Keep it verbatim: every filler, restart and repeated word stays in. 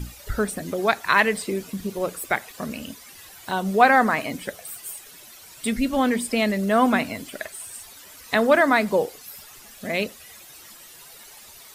person, but what attitude can people expect from me? Um, what are my interests? Do people understand and know my interests? And what are my goals, right?